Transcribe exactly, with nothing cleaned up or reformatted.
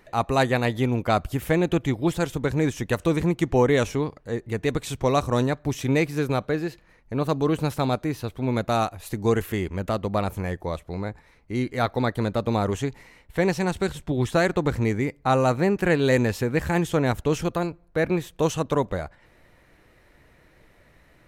απλά για να γίνουν κάποιοι. Φαίνεται ότι γούσταρες το παιχνίδι σου και αυτό δείχνει και η πορεία σου, γιατί έπαιξες πολλά χρόνια που συνέχιζες να παίζεις ενώ θα μπορούσες να σταματήσεις, ας πούμε, μετά στην κορυφή, μετά τον Παναθηναϊκό, ας πούμε, ή, ή ακόμα και μετά το Μαρούσι. Φαίνεσαι ένας παίκτης που γουστάρει το παιχνίδι, αλλά δεν τρελαίνεσαι, δεν χάνεις τον εαυτό σου όταν παίρνεις τόσα τρόπαια.